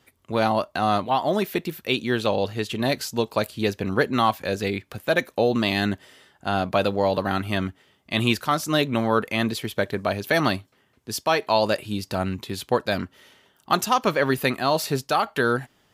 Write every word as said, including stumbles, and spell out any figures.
Well, uh, while only fifty-eight years old, his genetics look like he has been written off as a pathetic old man uh, by the world around him, and he's constantly ignored and disrespected by his family, despite all that he's done to support them. On top of everything else, his doctor